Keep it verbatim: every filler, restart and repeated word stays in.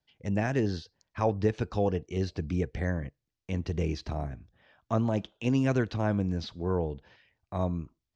And that is how difficult it is to be a parent in today's time. Unlike any other time in this world, um,